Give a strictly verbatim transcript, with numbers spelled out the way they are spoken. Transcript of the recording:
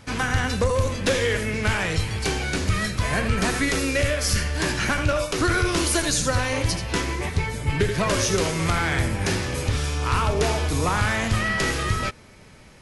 Mine both day and night, and happiness I know proves that it's right. Because you're mine, I walk the line.